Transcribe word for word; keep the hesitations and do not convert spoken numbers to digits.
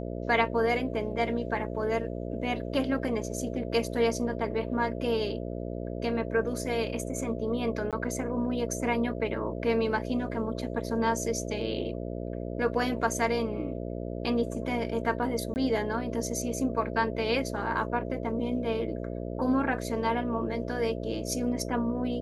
para poder entenderme y para poder ver qué es lo que necesito y qué estoy haciendo tal vez mal que, que me produce este sentimiento, ¿no? Que es algo muy extraño, pero que me imagino que muchas personas este, lo pueden pasar en, en distintas etapas de su vida, ¿no? Entonces sí es importante eso, aparte también del cómo reaccionar al momento de que si uno está muy